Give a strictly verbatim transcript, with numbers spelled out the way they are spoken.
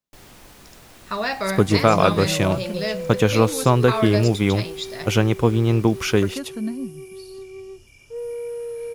Spodziewałaby się, chociaż rozsądek jej mówił, że nie powinien był przyjść.